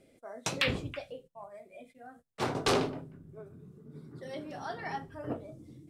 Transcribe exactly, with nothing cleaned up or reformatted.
first, you're going to shoot the eight ball in. If you're, so if your other opponent